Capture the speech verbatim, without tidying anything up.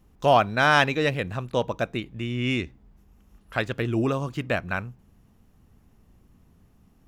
ก่อนหน้านี้ก็ยังเห็นทำตัวปกติดีใครจะไปรู้แล้วเขาคิดแบบนั้น